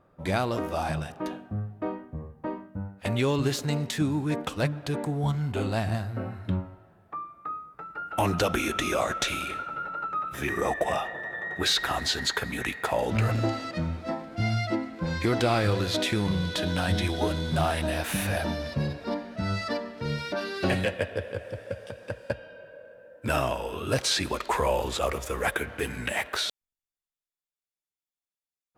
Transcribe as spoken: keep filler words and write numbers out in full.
Gala Violet, and you're listening to Eclectic Wonderland on W D R T, Viroqua, Wisconsin's community cauldron. Your dial is tuned to ninety-one point nine F M. Now, let's see what crawls out of the record bin next.